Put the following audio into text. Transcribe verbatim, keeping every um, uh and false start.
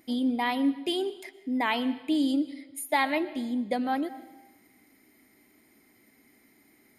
In nineteen seventeen, the monument